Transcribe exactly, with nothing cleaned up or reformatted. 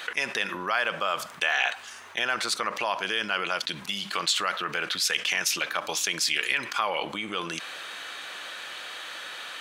and then right above that. And I'm just going to plop it in. I will have to deconstruct, or better to say cancel a couple things here. In power, we will need